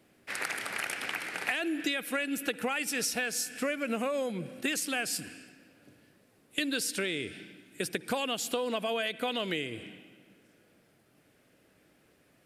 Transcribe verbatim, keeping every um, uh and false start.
And, dear friends, the crisis has driven home this lesson. Industry is the cornerstone of our economy.